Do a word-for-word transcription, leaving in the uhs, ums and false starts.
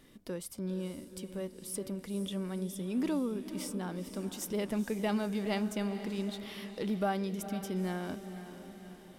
То есть они, типа, с этим кринжем они заигрывают, и с нами в том числе, там, когда мы объявляем тему кринж, либо они действительно